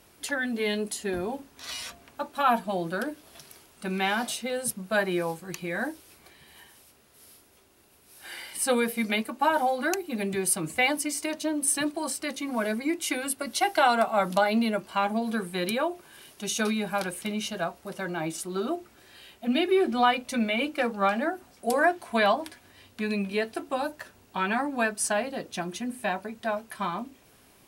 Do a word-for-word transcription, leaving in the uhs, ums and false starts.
turned into a pot holder to match his buddy over here. So if you make a pot holder, you can do some fancy stitching, simple stitching, whatever you choose, but check out our binding a pot holder video to show you how to finish it up with our nice loop. And maybe you'd like to make a runner or a quilt. You can get the book on our website at junction fabric dot com.